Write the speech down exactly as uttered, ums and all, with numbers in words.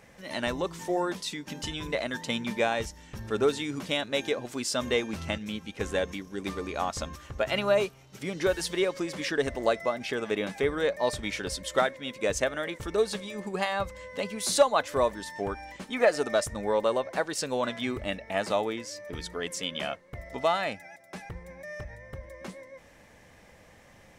and I look forward to continuing to entertain you guys. For those of you who can't make it, hopefully someday we can meet, because that'd be really, really awesome. But anyway, if you enjoyed this video, please be sure to hit the like button, share the video, and favorite it. Also, be sure to subscribe to me if you guys haven't already. For those of you who have, thank you so much for all of your support. You guys are the best in the world. I love every single one of you, and as always, it was great seeing ya. Bye-bye.